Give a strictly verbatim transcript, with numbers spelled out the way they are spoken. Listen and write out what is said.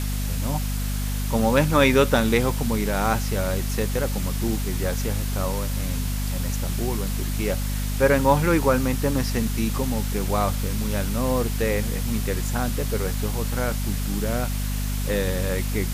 ¿no? Como ves, no he ido tan lejos como ir a Asia, etcétera, como tú, que ya sí has estado en, en Estambul o en Turquía. Pero en Oslo igualmente me sentí como que, wow, estoy muy al norte, es, es muy interesante, pero esto es otra cultura eh, que